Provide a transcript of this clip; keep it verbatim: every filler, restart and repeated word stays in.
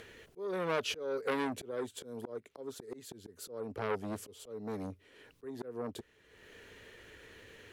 Well, in a nutshell, and in today's terms, like obviously Easter is an exciting part of the year for so many, brings everyone to